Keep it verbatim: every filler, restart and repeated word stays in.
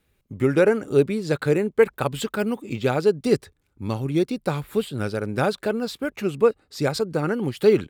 بلڈرن ٲبی ذخٲیرن پیٹھ قبضہٕ کرنک اجازت دتھ ماحولیٲتی تحفظ نظر انداز کرنس پیٹھ چھس بہٕ سیاست دانن مشتعل۔